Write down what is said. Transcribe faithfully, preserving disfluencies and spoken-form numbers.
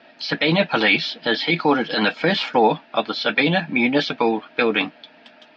Sabina Police is headquartered in the first floor of the Sabina Municipal Building.